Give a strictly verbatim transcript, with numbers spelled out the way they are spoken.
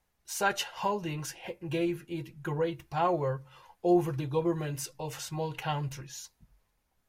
Such holdings gave it great power over the governments of small countries.